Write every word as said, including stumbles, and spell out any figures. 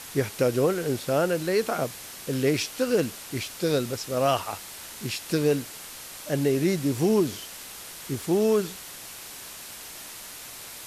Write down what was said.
يحتاجون الإنسان اللي يتعب، اللي يشتغل يشتغل بس براحة، يشتغل أنه يريد يفوز يفوز